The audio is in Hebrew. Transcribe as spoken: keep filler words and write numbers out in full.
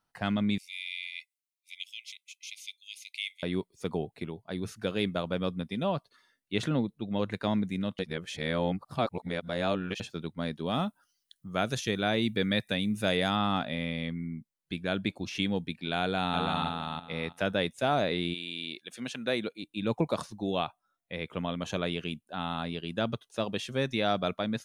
כמה מזה, זה נכון שסגרו עסקים, היו סגרו, כאילו, היו סגרים בהרבה מאוד מדינות, יש לנו דוגמאות לכמה מדינות שהיום ככה, הבעיה עולה שזו דוגמה ידועה, ואז השאלה היא באמת, האם זה היה בגלל ביקושים או בגלל הצד ההיצע, לפי מה שאני יודע, היא לא כל כך סגורה, כלומר, למשל, הירידה בתוצר בשוודיה ב-אלפיים